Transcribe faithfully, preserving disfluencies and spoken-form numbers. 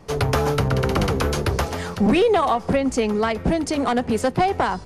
We know of printing like printing on a piece of paper.